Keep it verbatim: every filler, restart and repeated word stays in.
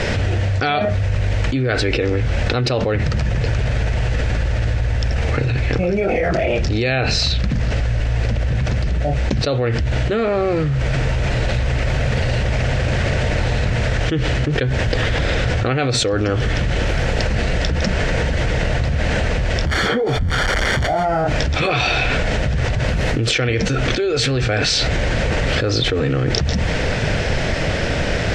Oh, you have to be kidding me. I'm teleporting. Where the heck? Can you hear me? Yes. Teleporting. No. Okay. I don't have a sword now. Uh, I'm just trying to get th- through this really fast because it's really annoying.